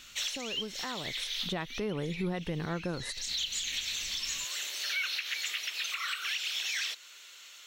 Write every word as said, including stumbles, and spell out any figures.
So it was Alex, Jack Bailey, who had been our ghost.